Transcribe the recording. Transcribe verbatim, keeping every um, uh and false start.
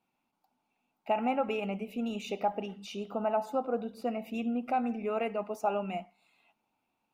Carmelo Bene definisce "Capricci" come la sua produzione filmica migliore dopo "Salomè".